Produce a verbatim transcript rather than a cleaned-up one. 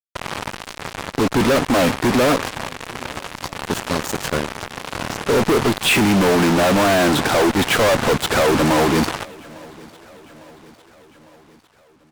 Well, good luck, mate. Good luck. Just past the tree. It's got a bit of a chilly morning though. My hands are cold. This tripod's cold I'm holding.